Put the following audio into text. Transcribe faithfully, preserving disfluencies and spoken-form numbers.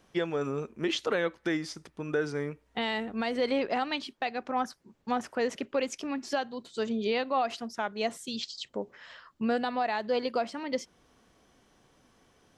ia, mano. Meio estranho ter isso, tipo, no desenho. É, mas ele realmente pega pra umas, umas coisas que por isso que muitos adultos hoje em dia gostam, sabe? E assiste, tipo, o meu namorado, ele gosta muito desse